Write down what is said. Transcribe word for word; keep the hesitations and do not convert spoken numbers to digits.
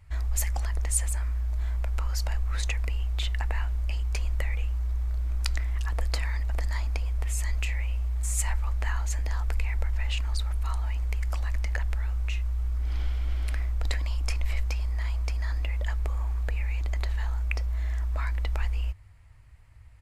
was eclecticism proposed by Worcester Beach about eighteen thirty. At the turn of the nineteenth century, several thousand healthcare professionals were following the eclectic approach. Between eighteen fifty and nineteen hundred, a boom period developed, marked by the